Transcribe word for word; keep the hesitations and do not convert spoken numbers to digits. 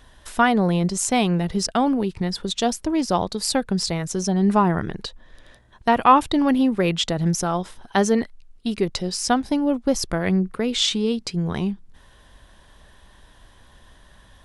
finally into saying that his own weakness was just the result of circumstances and environment. That often when he raged at himself, as an egotist, something would whisper ingratiatingly,